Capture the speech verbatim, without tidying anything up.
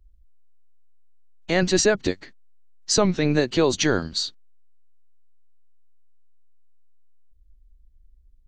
Antiseptic. Something that kills germs.